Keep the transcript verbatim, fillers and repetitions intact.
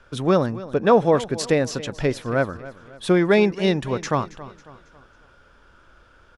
was willing, but no horse could stand such a pace forever, so he reined in to a trot.